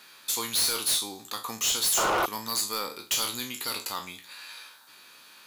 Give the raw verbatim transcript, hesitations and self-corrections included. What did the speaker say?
w swoim sercu taką przestrzeń, którą nazwę czarnymi kartami.